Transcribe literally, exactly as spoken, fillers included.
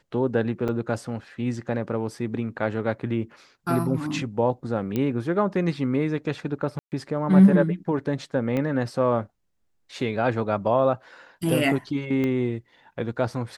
toda ali pela educação física, né? Para você brincar, jogar aquele, aquele bom Aham. futebol com os amigos, jogar um tênis de mesa, que acho que a educação física é uma matéria bem Uhum. importante também, né? Não é só chegar, jogar bola. Tanto É. que a educação